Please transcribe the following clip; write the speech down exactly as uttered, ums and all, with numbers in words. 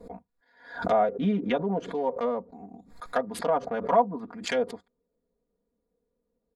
И я думаю, что как бы страшная правда заключается в